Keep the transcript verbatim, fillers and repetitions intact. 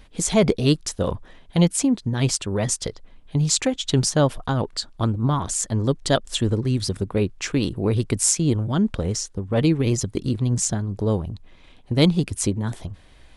His head ached, though, and it seemed nice to rest it, and he stretched himself out on the moss and looked up through the leaves of the great tree, where he could see in one place the ruddy rays of the evening sun glowing, and then he could see nothing.